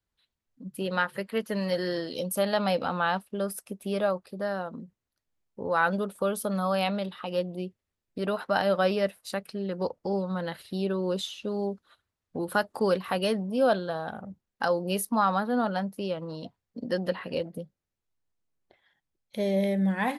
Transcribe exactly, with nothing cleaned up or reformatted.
انتي مع فكرة ان الانسان لما يبقى معاه فلوس كتيرة وكده وعنده الفرصة ان هو يعمل الحاجات دي، يروح بقى يغير في شكل بقه ومناخيره ووشه وفكه والحاجات دي، ولا او جسمه عامة، ولا انتي يعني ضد الحاجات دي؟ آه، معاها